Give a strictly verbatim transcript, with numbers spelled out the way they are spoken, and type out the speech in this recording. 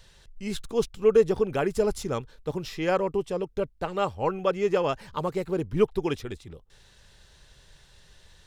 East coast রোডে যখন গাড়ি চালাচ্ছিলাম তখন শেয়ার অটো চালকটার টানা হর্ন বাজিয়ে যাওয়া আমাকে একেবারে বিরক্ত করে ছেড়েছিল।